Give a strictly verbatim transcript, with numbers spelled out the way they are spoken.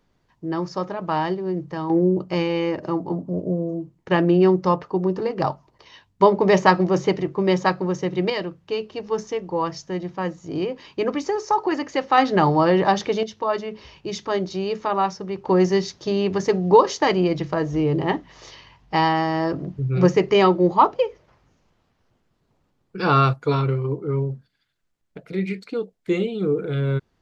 Não só trabalho, então é, um, um, para mim é um tópico muito legal. Vamos conversar com você, pri- começar com você primeiro? O que que você gosta de fazer? E não precisa só coisa que você faz, não. A- Acho que a gente pode expandir e falar sobre coisas que você gostaria de fazer, né? Ah, Uhum. você tem algum hobby? Ah, claro, eu, eu acredito que eu tenho.